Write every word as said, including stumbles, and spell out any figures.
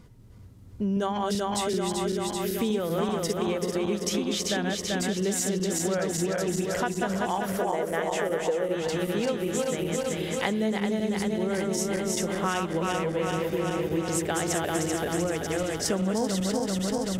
not no, to no, no, feel, no, to be able to, we teach them to, to listen to words, we, we cut them off from their natural ability to feel these things, and then and then and words to hide what they're really feeling. We disguise our things with words. So most most most